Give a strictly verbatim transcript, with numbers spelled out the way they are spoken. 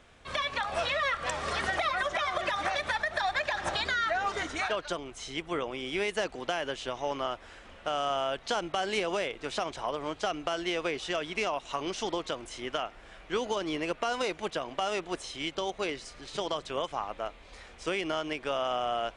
干整齐了，你们站都站不整齐，怎么走得整齐呢？要整齐不容易，因为在古代的时候呢。 呃，站班列位就上朝的时候，站班列位是要一定要横竖都整齐的。如果你那个班位不整、班位不齐，都会受到责罚的。所以呢，那个